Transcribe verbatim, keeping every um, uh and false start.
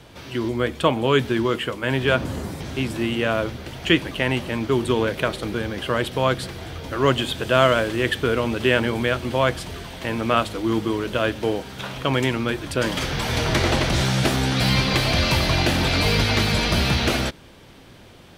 You'll meet Tom Lloyd, the workshop manager. He's the uh, chief mechanic and builds all our custom B M X race bikes. Roger Spadaro, the expert on the downhill mountain bikes, and the master wheel builder, Dave Bohr, coming in and meet the team.